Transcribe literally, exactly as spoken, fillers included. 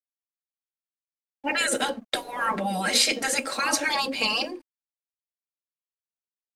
That is adorable. Is she, does it cause her any pain?